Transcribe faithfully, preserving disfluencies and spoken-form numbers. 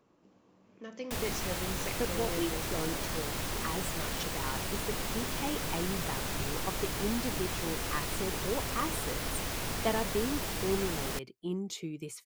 Nothing beats having sex But what we don't talk as much about is the pKa value of the individual acid or acids that are being formulated into this